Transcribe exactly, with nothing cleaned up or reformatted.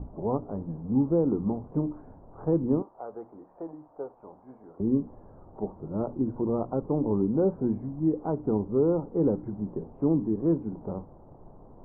droit à une nouvelle mention. Très bien, avec les félicitations du jury. Pour cela, il faudra attendre le neuf juillet à quinze heures et la publication des résultats.